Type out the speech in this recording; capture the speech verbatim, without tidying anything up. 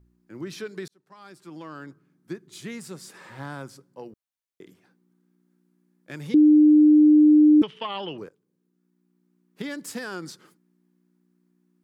And we shouldn't be surprised to learn that Jesus has a way. And he to follow it. He intends